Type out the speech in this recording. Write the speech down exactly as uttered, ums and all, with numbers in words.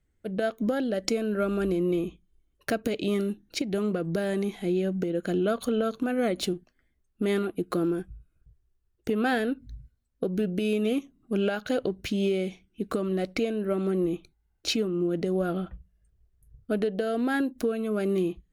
Odok bot latin romo nini ka pe in ci dong babani aye obedo ka loko lok maraco meno i koma. Pi man obibi-ni olokke opye i kom latin romo ni ci omwode woko. Odoo man pwonyowa ni